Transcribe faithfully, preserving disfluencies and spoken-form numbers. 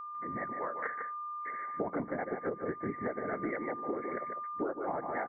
Network. Welcome to episode thirty-seven of the Immortal Show. We're a podcast